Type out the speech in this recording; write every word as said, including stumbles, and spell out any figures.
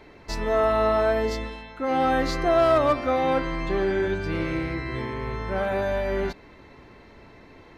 lies. Christ our God, to thee we raise.